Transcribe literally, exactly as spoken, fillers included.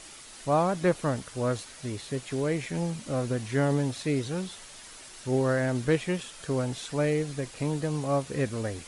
Far different was the situation of the German Caesars, who were ambitious to enslave the kingdom of Italy.